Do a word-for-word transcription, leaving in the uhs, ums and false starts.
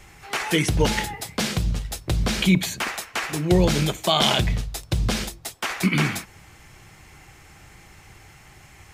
Facebook keeps the world in the fog.